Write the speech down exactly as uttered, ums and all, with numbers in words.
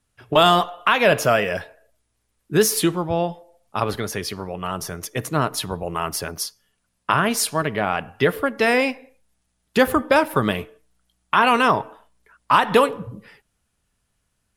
Well, I got to tell you, this Super Bowl, I was going to say Super Bowl nonsense. It's not Super Bowl nonsense. I swear to God, different day, different bet for me. I don't know. I don't.